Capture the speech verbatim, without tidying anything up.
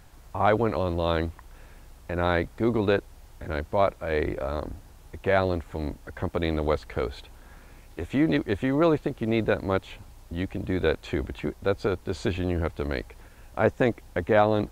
I went online and I Googled it, and I bought a, um, a gallon from a company in the West Coast. If you, need, if you really think you need that much, you can do that too, but you, that's a decision you have to make. I think a gallon